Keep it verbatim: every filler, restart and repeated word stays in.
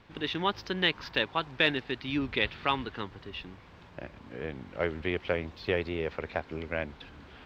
Competition. What's the next step? What benefit do you get from the competition? Uh, I will be applying to the I D A for a capital grant